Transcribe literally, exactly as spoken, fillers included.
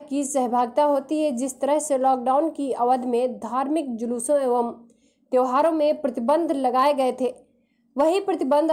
की सहभागिता होती है। जिस तरह से लॉकडाउन की अवधि में धार्मिक जुलूसों एवं त्योहारों में प्रतिबंध लगाए गए थे, वही प्रतिबंध